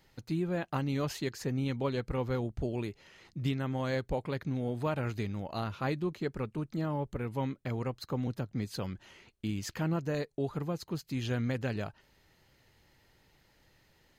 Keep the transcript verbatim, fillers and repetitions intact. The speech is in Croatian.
a ni Osijek se nije bolje proveo u Puli. Dinamo je pokleknuo u Varaždinu, a Hajduk je protutnjao prvom europskom utakmicom. I iz Kanade u Hrvatsku stiže medalja.